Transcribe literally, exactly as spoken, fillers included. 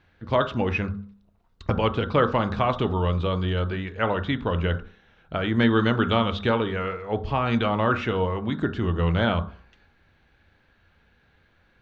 Clark's motion about uh, clarifying cost overruns on the uh, the L R T project. Uh, you may remember Donna Skelly uh, opined on our show a week or two ago now